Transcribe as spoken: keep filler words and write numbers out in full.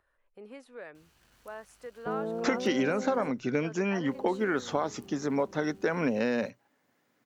특히 이런 사람은 기름진 육고기를 소화시키지 못하기 때문에